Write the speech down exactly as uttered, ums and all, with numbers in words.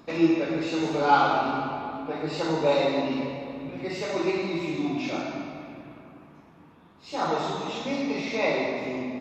perché siamo bravi, perché siamo belli, perché siamo degni di fiducia. Siamo semplicemente scelti